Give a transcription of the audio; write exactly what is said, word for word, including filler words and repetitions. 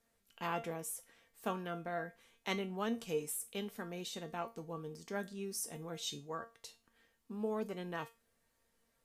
address, phone number, and in one case, information about the woman's drug use and where she worked. More than enough.